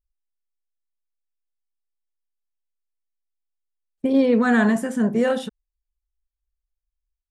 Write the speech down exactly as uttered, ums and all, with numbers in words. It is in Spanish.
Sí, bueno, en ese sentido yo